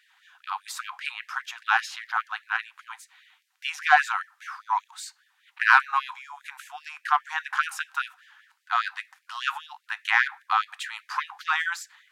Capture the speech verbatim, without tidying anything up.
Uh, we saw Peyton Pritchard last year drop like ninety points. These guys are pros. And I don't know if you can fully comprehend the concept of uh, the level, the gap uh, between pro players